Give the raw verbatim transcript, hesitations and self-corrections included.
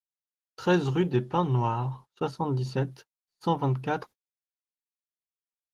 treize rue des Pins Noirs, soixante-dix-sept, cent vingt-quatre